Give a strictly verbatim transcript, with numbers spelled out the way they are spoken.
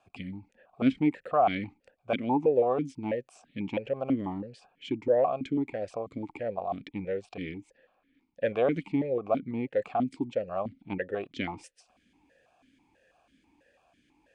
King, let me cry that all the lords, knights, and gentlemen of arms should draw unto a castle called Camelot in those days, and there the king would let make a council general and a great jousts.